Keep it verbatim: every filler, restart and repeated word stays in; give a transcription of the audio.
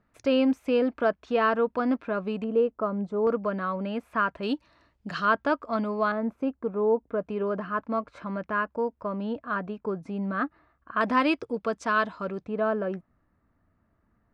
stem sale प्रत्यारोपण प्रविधिले कमजोर बनाउने साथै घातक अनुवांशिक रोग प्रतिरोधात्मक क्षमताको कमी आदिको जिनमा आधारित उपचारहरूतिर लै